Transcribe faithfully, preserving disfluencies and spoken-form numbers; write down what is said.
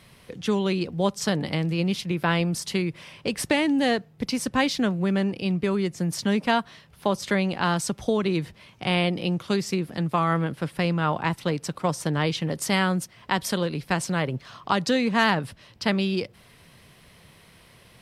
Julie Watson, and the initiative aims to expand the participation of women in billiards and snooker, fostering a supportive and inclusive environment for female athletes across the nation. It sounds absolutely fascinating. I do have, Tammy,